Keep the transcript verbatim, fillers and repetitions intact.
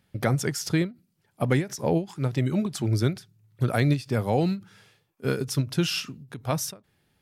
ganz extrem. Aber jetzt auch, nachdem wir umgezogen sind und eigentlich der Raum äh, zum Tisch gepasst hat,